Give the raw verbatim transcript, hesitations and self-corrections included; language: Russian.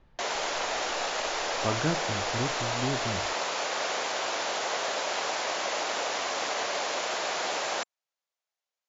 Богатые против бедных.